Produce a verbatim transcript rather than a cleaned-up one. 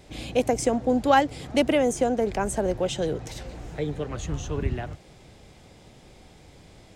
esta acción puntual de prevención del cáncer de cuello de útero. ¿Hay información sobre la